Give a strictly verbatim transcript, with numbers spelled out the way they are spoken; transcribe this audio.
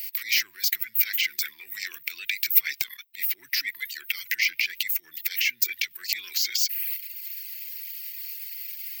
increase your risk of infections and lower your ability to fight them. Before treatment, your doctor should check you for infections and tuberculosis.